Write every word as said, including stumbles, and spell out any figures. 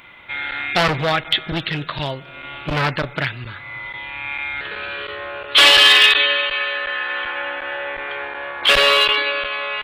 or what we can call Nada Brahma.